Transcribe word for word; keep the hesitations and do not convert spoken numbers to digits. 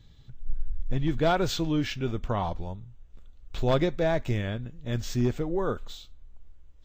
and you've got a solution to the problem, plug it back in and see if it works.